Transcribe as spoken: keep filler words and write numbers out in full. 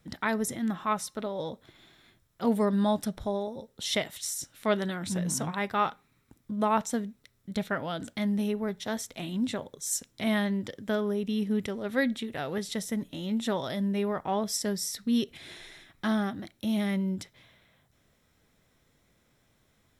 I was in the hospital over multiple shifts for the nurses. Mm-hmm. So I got lots of different ones, and they were just angels. And the lady who delivered Judah was just an angel, and they were all so sweet. Um, and